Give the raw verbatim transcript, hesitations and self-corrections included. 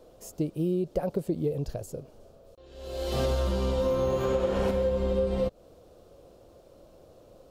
punkt de. Danke für Ihr Interesse.